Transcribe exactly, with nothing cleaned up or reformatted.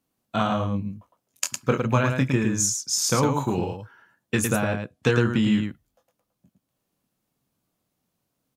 Um, but, but what I think is so cool is that there would be